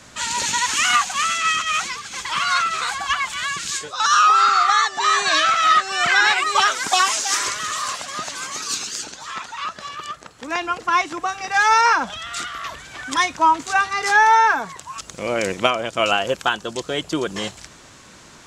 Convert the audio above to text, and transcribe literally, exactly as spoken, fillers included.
กูเล่นบังไฟสูบังไงเด้อไม่กองเฟืองไงเด้อโอ้ยเบ้าให้เขาลายเฮ็ดปานตัวบ่เคยจูดนี่